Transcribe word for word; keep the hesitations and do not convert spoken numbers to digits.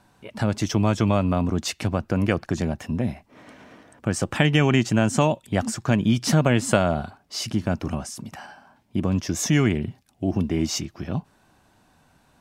다 같이 조마조마한 마음으로 지켜봤던 게 엊그제 같은데 벌써 팔 개월이 지나서 약속한 이 차 발사 시기가 돌아왔습니다. 이번 주 수요일 오후 네 시고요.